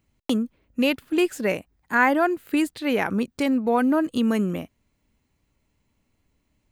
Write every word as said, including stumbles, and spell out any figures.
ᱤᱧ ᱱᱮᱴᱯᱷᱞᱤᱠᱥ ᱨᱮ iron fist ᱨᱮᱭᱟᱜ ᱢᱤᱫᱴᱟᱝ ᱵᱚᱨᱱᱚᱱ ᱤᱢᱟᱹᱧ ᱢᱮ ᱾